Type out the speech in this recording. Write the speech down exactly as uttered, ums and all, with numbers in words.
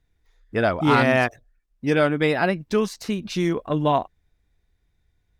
You know, yeah. and you know what I mean? And it does teach you a lot